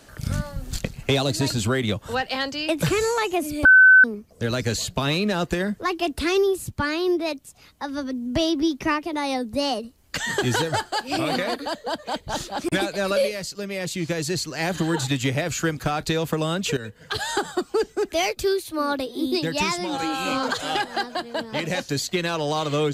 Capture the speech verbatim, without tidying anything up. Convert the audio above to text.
Hey, Alex, this is radio. What, Andy? It's kind of like a spine. They're like a spine out there? Like a tiny spine that's of a baby crocodile dead. Is there? Okay. Now, now let me ask. Let me ask you guys this. Afterwards, did you have shrimp cocktail for lunch, or? They're too small to eat. They're yeah, too small they're to eat. Uh, you'd have to skin out a lot of those.